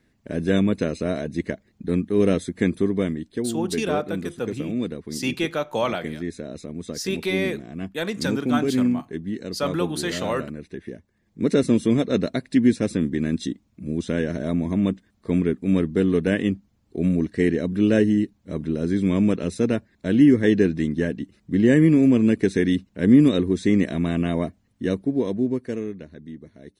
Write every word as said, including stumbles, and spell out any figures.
a ja matasa a jika don ɗora su kan turba mai kyau da waɗanda suka samu madafun C K का call आ गया C K यानी चंद्रकांत शर्मा सब लोग उसे short matasan sun hada da activist Hassan Binanci, Musa Yahaya Muhammad, Comrade Umar Bello Da'in, Ummul Khairi Abdullahi, Abdulaziz Muhammad Asada, Aliyu Haidar Dingyadi, Bilyaminu Umar Nakasari, Aminu Al-Husaini Amanawa, Yakubu Abubakar da Habiba Haki.